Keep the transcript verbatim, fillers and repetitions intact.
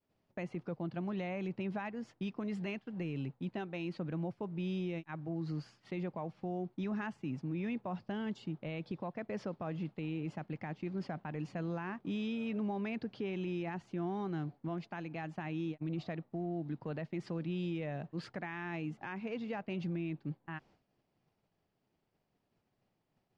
específica contra a mulher, ele tem vários ícones dentro dele. E também sobre homofobia, abusos, seja qual for, e o racismo. E o importante é que qualquer pessoa pode ter esse aplicativo no seu aparelho celular e no momento que ele aciona, vão estar ligados aí ao Ministério Público, a Defensoria, os C R A S, a rede de atendimento a